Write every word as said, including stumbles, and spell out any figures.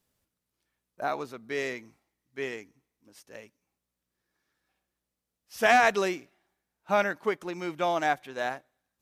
That was a big, big mistake. Sadly, Hunter quickly moved on after that.